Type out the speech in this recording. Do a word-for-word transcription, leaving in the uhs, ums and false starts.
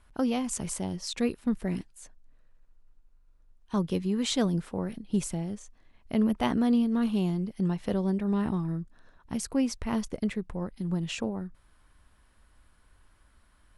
"Oh yes," I says, "straight from France." "I'll give you a shilling for it," he says, and with that money in my hand and my fiddle under my arm, I squeezed past the entry port and went ashore.